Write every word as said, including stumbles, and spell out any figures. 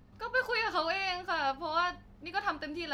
ก็ไปคุยกับเขาเองค่ะเพราะว่านี่ก็ทำเต็มที่แล้ว